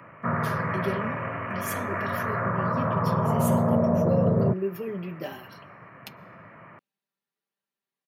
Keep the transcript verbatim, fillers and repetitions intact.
Également, il semble parfois oublier d'utiliser certains pouvoirs comme le vol du dard.